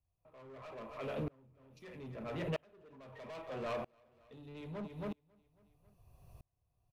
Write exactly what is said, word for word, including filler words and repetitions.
أو يعرف على أنه يعني يعني عدد المركبات اللي